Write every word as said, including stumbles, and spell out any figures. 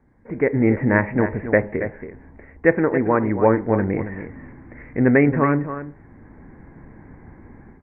to get an international perspective. Definitely one you won't want to miss. In the meantime,